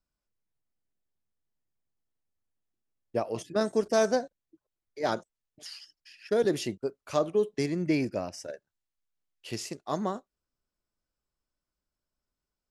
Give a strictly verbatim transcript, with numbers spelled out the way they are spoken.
Ya Osimhen kurtardı. Ya ş- şöyle bir şey. Kadro derin değil Galatasaray'da. Kesin ama